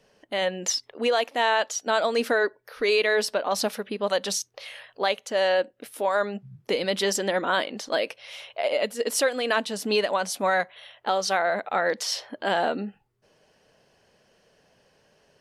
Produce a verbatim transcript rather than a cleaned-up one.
And we like that not only for creators, but also for people that just like to form the images in their mind. Like, it's it's certainly not just me that wants more Elzar art. Um,